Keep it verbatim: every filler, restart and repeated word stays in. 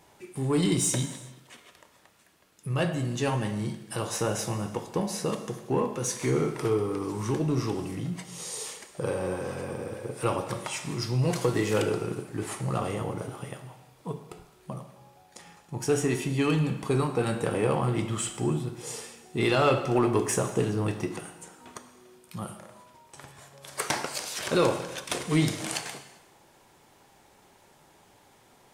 Vous voyez ici, Made in Germany. Alors ça a son importance, ça. Pourquoi? Parce que euh, au jour d'aujourd'hui, euh, alors attends, je, je vous montre déjà le, le fond, l'arrière, voilà l'arrière. Hop, voilà. Donc ça c'est les figurines présentes à l'intérieur, hein, les douze poses. Et là pour le box art, elles ont été peintes. Voilà. Alors, oui.